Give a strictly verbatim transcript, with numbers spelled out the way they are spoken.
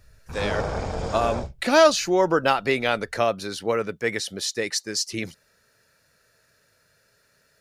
there. Um, Kyle Schwarber not being on the Cubs is one of the biggest mistakes this team